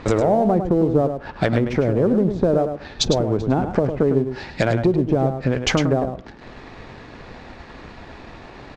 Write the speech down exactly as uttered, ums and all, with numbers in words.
gathered all my tools up, I made sure I had everything set up, so I was not frustrated, and I did the job, and it turned out